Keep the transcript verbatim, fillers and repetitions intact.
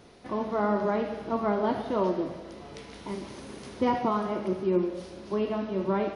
over our right, over our left shoulder, and step on it with your weight on your right